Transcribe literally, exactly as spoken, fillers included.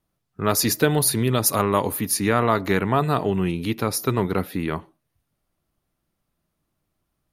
La sistemo similas al la oficiala germana unuigita stenografio.